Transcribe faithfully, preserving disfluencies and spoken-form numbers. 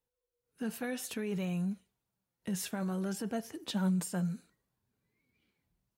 The first reading is from Elizabeth Johnson.